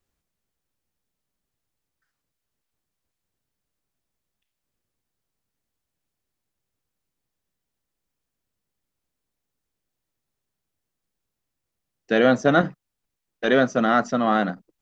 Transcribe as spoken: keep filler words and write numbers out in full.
تقريبا سنة. تقريبا سنة، قعد سنة معانا.